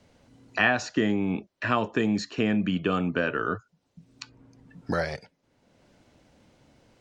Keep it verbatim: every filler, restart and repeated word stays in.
asking how things can be done better. Right.